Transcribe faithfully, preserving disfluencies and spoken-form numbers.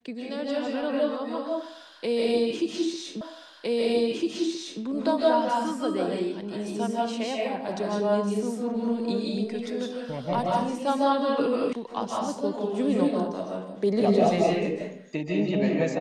Günlerce haber alıyorum ama e, hiç e, hiç bundan rahatsız da değil. Hani insan bir şey yapar. Acaba nasıl durumu, iyi mi, kötü mü? Artık insanlarda bu, bu aslında korkutucu bir noktada. Belli bir düzeyde. Dediğin gibi mesela